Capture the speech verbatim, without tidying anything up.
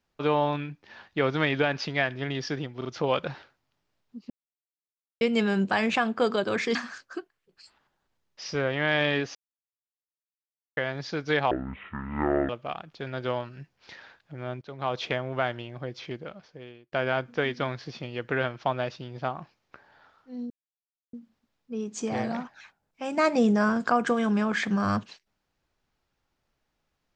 中有这么一段情感经历是挺不错的。因为你们班上个个都是是因为可能是最好的了吧，就那种可能中考前五百名会去的，所以大家对这种事情也不是很放在心上。嗯，理解对。了。哎，那你呢？高中有没有什么